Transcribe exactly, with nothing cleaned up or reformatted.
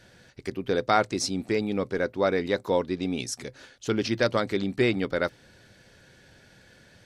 e che tutte le parti si impegnino per attuare gli accordi di Minsk. Sollecitato anche l'impegno per